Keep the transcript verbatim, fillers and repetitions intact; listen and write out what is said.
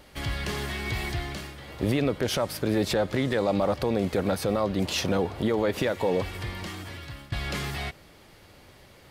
Vină pe șaptesprezece aprilie la Maratonul Internațional din Chișinău. Eu voi fi acolo.